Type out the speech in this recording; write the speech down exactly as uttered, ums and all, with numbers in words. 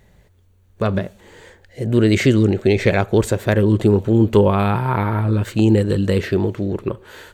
Vabbè, dura dieci turni, quindi c'è la corsa a fare l'ultimo punto alla fine del decimo turno.